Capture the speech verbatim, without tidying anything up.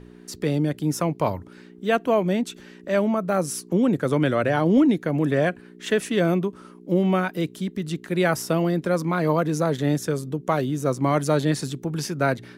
C P M aqui em São Paulo. E atualmente é uma das únicas, ou melhor, é a única mulher chefiando uma equipe de criação entre as maiores agências do país, as maiores agências de publicidade.